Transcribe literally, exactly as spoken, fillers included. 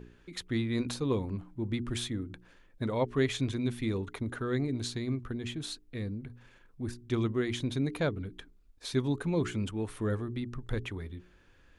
Experience alone will be pursued, and operations in the field concurring in the same pernicious end with deliberations in the cabinet, civil commotions will forever be perpetuated.